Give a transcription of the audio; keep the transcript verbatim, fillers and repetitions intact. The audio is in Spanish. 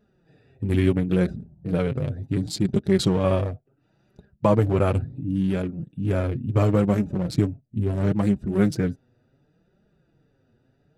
en el idioma inglés, es la verdad. Y siento que eso va, va a mejorar y, al, y, a- y va a haber más información y van a haber más influencers